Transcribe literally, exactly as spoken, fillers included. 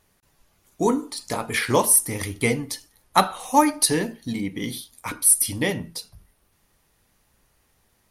Und da beschloss der Regent: Ab heute lebe ich abstinent.